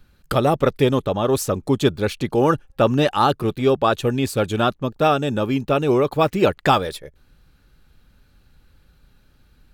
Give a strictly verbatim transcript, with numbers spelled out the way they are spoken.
કલા પ્રત્યેનો તમારો સંકુચિત દૃષ્ટિકોણ તમને આ કૃતિઓ પાછળની સર્જનાત્મકતા અને નવીનતાને ઓળખવાથી અટકાવે છે.